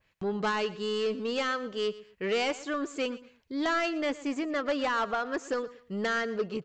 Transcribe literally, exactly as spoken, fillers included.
ꯃꯨꯝꯕꯥꯏꯒꯤ ꯃꯤꯌꯥꯝꯒꯤ ꯔꯦꯁꯠꯔꯨꯝꯁꯤꯡ ꯂꯥꯏꯅ ꯁꯤꯖꯤꯟꯅꯕ ꯌꯥꯕ ꯑꯃꯁꯨꯡ ꯅꯥꯟꯕꯒꯤ